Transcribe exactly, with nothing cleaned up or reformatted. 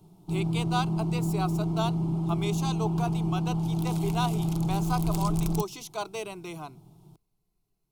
ਠੇਕੇਦਾਰ ਅਤੇ ਸਿਆਸਤਦਾਨ ਹਮੇਸ਼ਾ ਲੋਕਾਂ ਦੀ ਮਦਦ ਕੀਤੇ ਬਿਨਾਂ ਹੀ ਪੈਸਾ ਕਮਾਉਣ ਦੀ ਕੋਸ਼ਿਸ਼ ਕਰਦੇ ਰਹਿੰਦੇ ਹਨ।